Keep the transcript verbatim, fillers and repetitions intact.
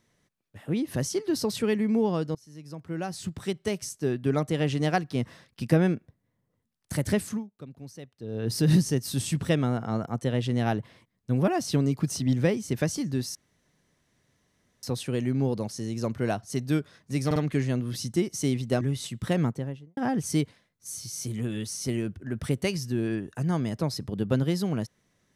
Ben oui, facile de censurer l'humour euh, dans ces exemples-là, sous prétexte de l'intérêt général qui est, qui est quand même très très flou comme concept, euh, ce, cette, ce suprême in, in, intérêt général. Donc voilà, si on écoute Sybille Veil, c'est facile de censurer l'humour dans ces exemples-là. Ces deux exemples que je viens de vous citer, c'est évidemment le suprême intérêt général. C'est, c'est, c'est, le, c'est le, le prétexte de « Ah non, mais attends, c'est pour de bonnes raisons, là.